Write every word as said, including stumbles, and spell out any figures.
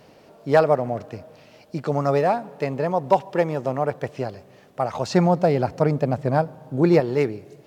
y Álvaro Morte. Y como novedad tendremos dos premios de honor especiales para José Mota y el actor internacional William Levy.